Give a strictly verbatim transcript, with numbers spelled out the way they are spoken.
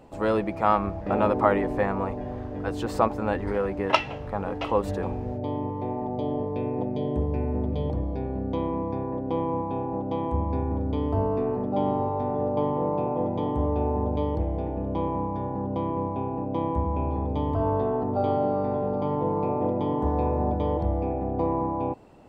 Really become another part of your family. It's just something that you really get kind of close to.